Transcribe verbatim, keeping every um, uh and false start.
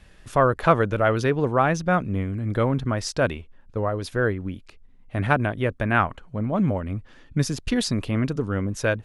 far recovered that I was able to rise about noon and go into my study, though I was very weak, and had not yet been out, when one morning Missus Pearson came into the room and said,